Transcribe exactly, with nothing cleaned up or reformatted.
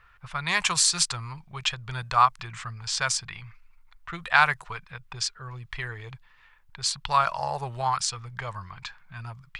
A financial system which had been adopted from necessity proved adequate at this early period to supply all the wants of the government and of the people.